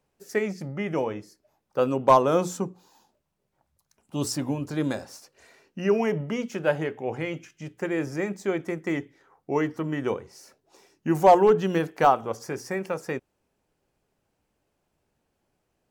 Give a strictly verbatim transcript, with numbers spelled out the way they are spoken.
seis bilhões. Está no balanço do segundo trimestre. E um EBITDA recorrente de trezentos e oitenta e oito milhões. E o valor de mercado a sessenta centavos